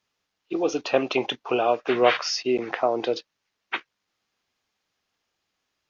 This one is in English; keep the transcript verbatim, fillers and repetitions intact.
He was attempting to pull out the rocks he encountered.